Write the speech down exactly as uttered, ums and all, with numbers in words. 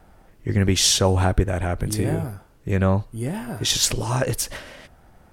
you're going to be so happy that happened to yeah. you, you know? Yeah. It's just a lot. It's,